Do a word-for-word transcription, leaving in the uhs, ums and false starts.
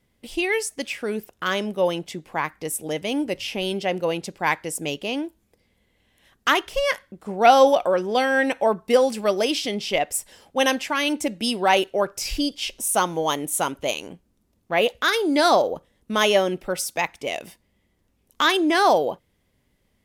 Here's the truth I'm going to practice living, the change I'm going to practice making. I can't grow or learn or build relationships when I'm trying to be right or teach someone something, right? I know my own perspective. I know